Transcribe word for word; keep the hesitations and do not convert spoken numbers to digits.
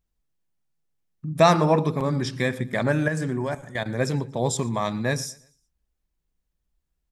الدعم برضه كمان مش كافي، كمان لازم الواحد يعني لازم التواصل مع الناس